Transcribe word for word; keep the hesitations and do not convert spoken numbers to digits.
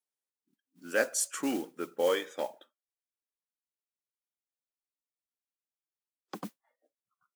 That's true, the boy thought.